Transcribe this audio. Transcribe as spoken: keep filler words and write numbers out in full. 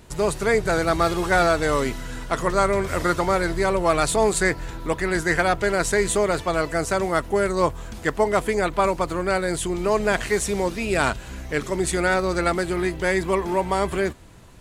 dos treinta de la madrugada de hoy. Acordaron retomar el diálogo a las once, lo que les dejará apenas seis horas para alcanzar un acuerdo que ponga fin al paro patronal en su nonagésimo día. El comisionado de la Major League Baseball, Rob Manfred,